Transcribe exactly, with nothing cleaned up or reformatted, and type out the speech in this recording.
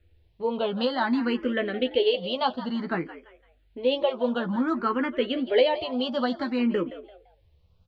உங்கள் மேல் அணி வைத்துள்ள நம்பிக்கையை வீணாக்குகிறீர்கள். நீங்கள் உங்கள் முழு கவனத்தையும் விளையாட்டின் மீது வைக்க வேண்டும்.